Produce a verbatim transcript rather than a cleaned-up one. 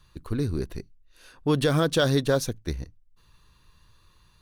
کھلے ہوئے تھے، وہ جہاں چاہے جا سکتے ہیں۔